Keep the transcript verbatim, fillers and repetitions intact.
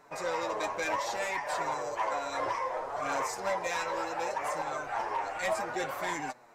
into a little bit better shape. She'll um, uh, slim down a little bit, so and some good food as well.